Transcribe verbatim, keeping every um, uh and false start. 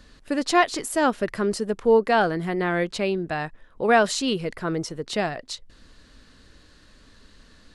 For the church itself had come to the poor girl in her narrow chamber, or else she had come into the church.